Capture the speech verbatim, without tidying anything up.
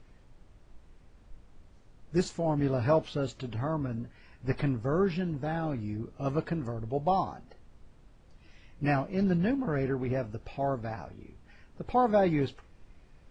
This formula helps us determine the conversion value of a convertible bond. Now, in the numerator, we have the par value. The par value is